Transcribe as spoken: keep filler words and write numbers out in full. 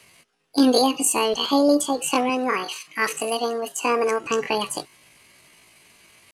In the episode, Hayley takes her own life after living with terminal pancreatic